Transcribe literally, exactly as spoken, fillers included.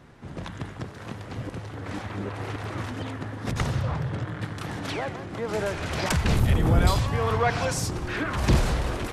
Let's give it a shot. Anyone else feeling reckless?